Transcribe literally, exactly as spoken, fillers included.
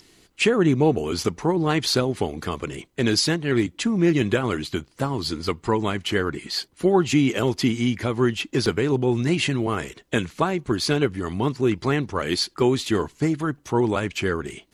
Charity Mobile is the pro-life cell phone company and has sent nearly two million dollars to thousands of pro-life charities. four G L T E coverage is available nationwide, and five percent of your monthly plan price goes to your favorite pro-life charity.